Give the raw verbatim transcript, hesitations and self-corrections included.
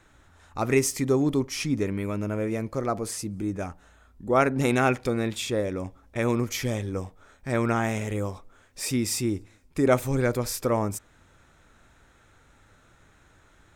Avresti dovuto uccidermi quando ne avevi ancora la possibilità. Guarda in alto nel cielo, è un uccello, è un aereo. Sì, sì, tira fuori la tua stronza.